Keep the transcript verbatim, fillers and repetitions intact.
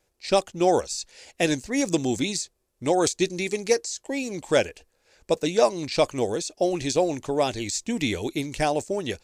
Chuck Norris, and in three of the movies, Norris didn't even get screen credit. But the young Chuck Norris owned his own karate studio in California,